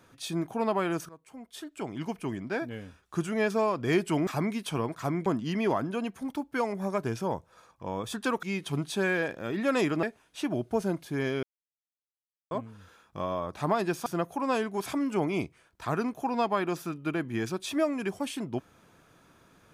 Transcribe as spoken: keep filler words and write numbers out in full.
진 코로나 바이러스가 총 칠 종, 일곱 종인데 네. 그중에서 네 종 감기처럼 감기는 이미 완전히 풍토병화가 돼서 어, 실제로 이 전체 일 년에 일어난 십오 퍼센트의 음. 어, 다만 이제 사스나 코로나십구 삼 종이 다른 코로나 바이러스들에 비해서 치명률이 훨씬 높